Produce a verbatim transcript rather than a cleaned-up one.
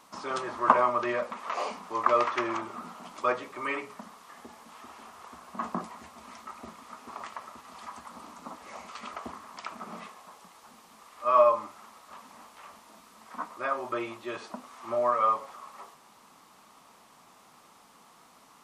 As soon as we're done with it, we'll go to Budget Committee. Um, that will be just more of